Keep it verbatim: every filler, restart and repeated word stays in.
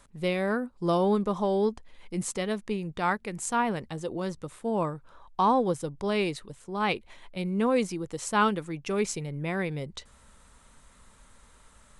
There, lo and behold, instead of being dark and silent as it was before, all was ablaze with light and noisy with the sound of rejoicing and merriment.